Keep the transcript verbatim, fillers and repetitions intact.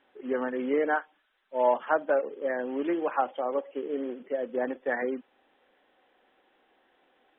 yamaniyiina oo hadda weli waxaa socodkii in intii ajaanib tahay